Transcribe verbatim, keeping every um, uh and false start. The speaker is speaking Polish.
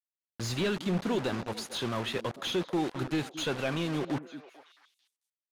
Z wielkim trudem powstrzymał się od krzyku, gdy w przedramieniu uczuł